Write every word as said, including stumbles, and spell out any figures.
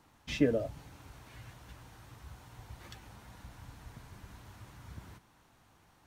shit up.